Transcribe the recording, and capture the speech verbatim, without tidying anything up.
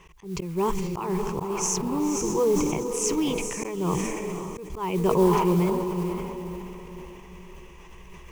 "Under rough bark lie smooth wood and sweet kernel," replied the old woman.